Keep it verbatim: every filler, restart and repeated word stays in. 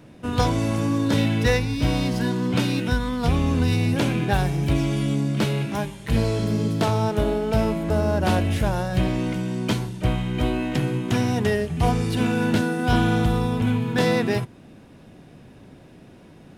Lonely days and even lonelier nights, I couldn't find a love but I tried. Then it all turned around and baby